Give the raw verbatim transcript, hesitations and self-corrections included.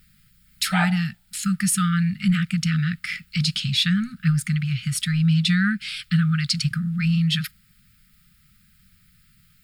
try to focus on an academic education. I was going to be a history major, and I wanted to take a range of